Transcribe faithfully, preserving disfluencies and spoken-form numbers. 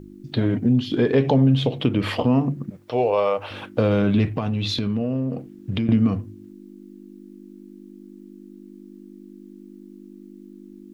de- une- est comme une sorte de frein pour euh, euh, l'épanouissement de l'humain.